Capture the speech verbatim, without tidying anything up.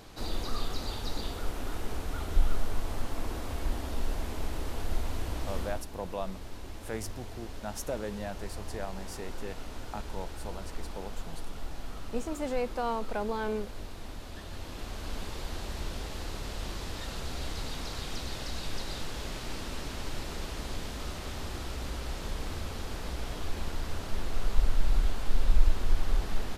Viac problém Facebooku, nastavenia tej sociálnej siete ako slovenskej spoločnosti? Myslím si, že je to problém